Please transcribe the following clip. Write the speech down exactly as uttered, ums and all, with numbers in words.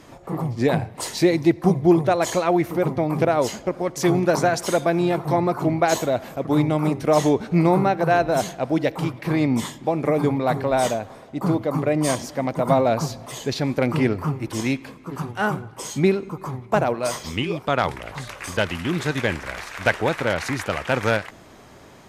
Ja, si ell puc voltar la clau i fer-te un trau, però pot ser un desastre venir a com a combatre. Avui no m'hi trobo, no m'agrada. Avui aquí crim, bon rotllo amb la Clara. I tu que emprenyes, que m'atabales, deixa'm tranquil. I t'ho dic, ah, mil paraules. Mil paraules, de dilluns a divendres, de quatre a sis de la tarda,